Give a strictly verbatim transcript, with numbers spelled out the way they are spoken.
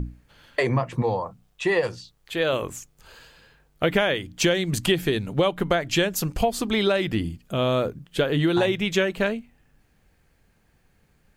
Hey, much more. Cheers. Cheers. Okay, James Giffin. Welcome back, gents, and possibly lady. Uh, are you a lady, J K?